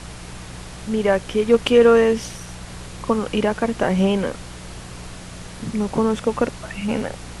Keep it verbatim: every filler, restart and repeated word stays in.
Mira que yo quiero es cono- ir a Cartagena. No conozco Cartagena.